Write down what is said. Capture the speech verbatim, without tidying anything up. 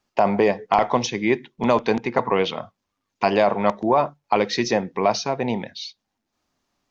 També ha aconseguit una autèntica proesa: tallar una cua a l'exigent plaça de Nimes.